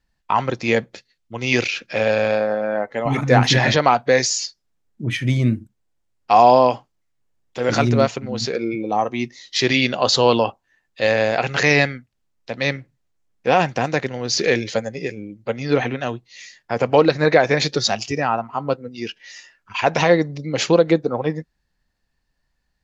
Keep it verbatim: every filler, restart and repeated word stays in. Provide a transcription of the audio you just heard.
عمرو دياب، منير، آه كان واحد واحمد تاني عشان شيبة هشام عباس. وشيرين. اه. انت دخلت بقى شيرين. في الموسيقى العربيين، شيرين، أصالة، آه أنغام. تمام. لا انت عندك الموسيقى الفنانين الفنانين دول حلوين قوي. آه، طب بقول لك نرجع تاني عشان انت سألتني على محمد منير. حد حاجه جد- مشهوره جدا الاغنيه دي.